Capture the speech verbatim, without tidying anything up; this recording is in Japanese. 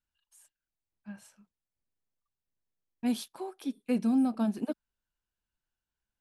あ、そう。え、飛行機ってどんな感じな